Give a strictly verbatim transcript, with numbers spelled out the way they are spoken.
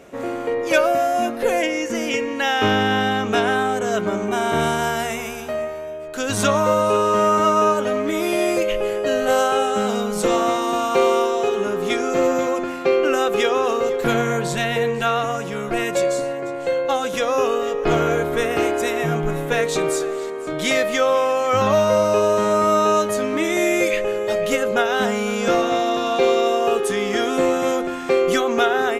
You're crazy and I'm out of my mind, 'cause all of me loves all of you. Love your curves and all your edges, all your perfect imperfections. Give your all to me, I'll give my all to you. You're my